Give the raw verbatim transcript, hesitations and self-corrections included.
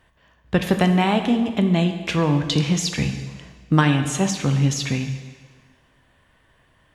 But for the nagging innate draw to history, my ancestral history,